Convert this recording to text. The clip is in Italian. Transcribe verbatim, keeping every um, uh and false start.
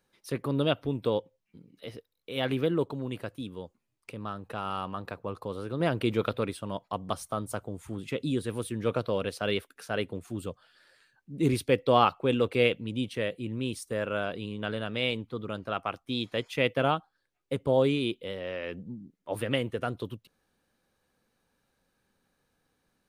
Secondo me appunto è, è a livello comunicativo che manca, manca qualcosa. Secondo me anche i giocatori sono abbastanza confusi. Cioè io se fossi un giocatore sarei, sarei confuso rispetto a quello che mi dice il mister in allenamento, durante la partita, eccetera, e poi eh, ovviamente tanto tutti